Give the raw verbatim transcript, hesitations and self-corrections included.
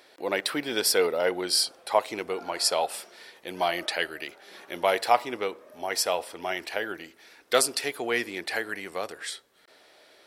When I tweeted this out, I was talking about myself and my integrity. And by talking about myself and my integrity, doesn't take away the integrity of others.